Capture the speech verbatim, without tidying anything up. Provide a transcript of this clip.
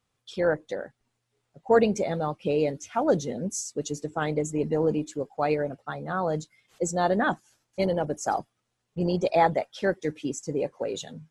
character. According to M L K, intelligence, which is defined as the ability to acquire and apply knowledge, is not enough in and of itself. You need to add that character piece to the equation.